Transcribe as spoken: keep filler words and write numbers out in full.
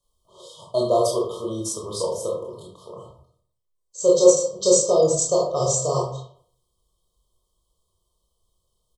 And that's what creates the results that we're looking for. So just, just going step by step.